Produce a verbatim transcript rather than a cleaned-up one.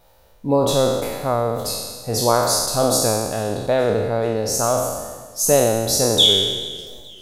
Motor carved his wife's tombstone and buried her in the South Salem Cemetery.